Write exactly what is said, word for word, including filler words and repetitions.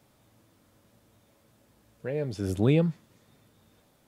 Rams is Liam.